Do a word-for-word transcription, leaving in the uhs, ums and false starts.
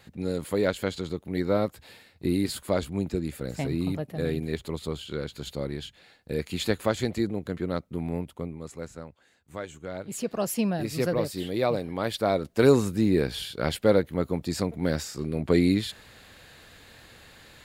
foi às festas da comunidade e isso que faz muita diferença. Sim, e a Inês trouxe estas histórias, que isto é que faz sentido num campeonato do mundo, quando uma seleção vai jogar e se aproxima, e se aproxima. E além de mais estar treze dias à espera que uma competição comece num país,